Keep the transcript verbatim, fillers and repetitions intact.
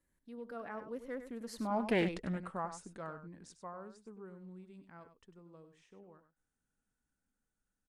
You will go out with her through the small gate and across the garden as far as the room leading out to the low shore.